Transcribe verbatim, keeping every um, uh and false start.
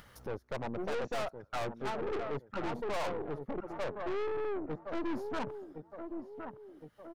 Come on, the it's, uh, it's, it's pretty strong. It's pretty strong. It's pretty strong. It's pretty strong.